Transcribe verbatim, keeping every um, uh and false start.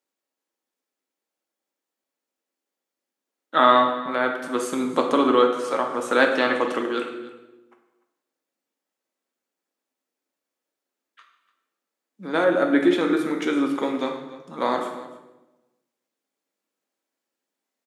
اه لعبت بس مبطلة دلوقتي الصراحة، بس لعبت يعني فترة كبيرة. لا، الابلكيشن اللي اسمه تشيز دوت كوم ده، لو عارفه.